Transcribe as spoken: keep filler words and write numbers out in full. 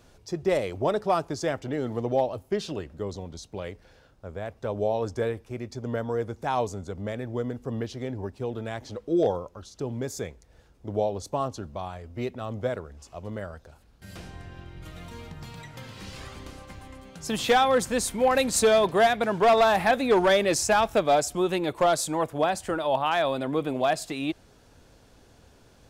Today, one o'clock this afternoon, when the wall officially goes on display. Uh, that uh, wall is dedicated to the memory of the thousands of men and women from Michigan who were killed in action or are still missing. The wall is sponsored by Vietnam Veterans of America. Some showers this morning, so grab an umbrella. Heavier rain is south of us, moving across northwestern Ohio, and they're moving west to east.